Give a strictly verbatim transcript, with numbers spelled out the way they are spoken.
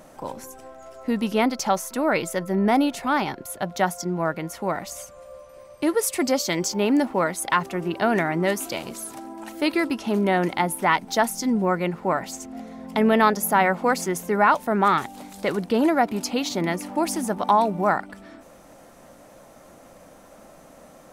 locals, who began to tell stories of the many triumphs of Justin Morgan's horse. It was tradition to name the horse after the owner in those days. Figure became known as that Justin Morgan horse, and went on to sire horses throughout Vermont that would gain a reputation as horses of all work,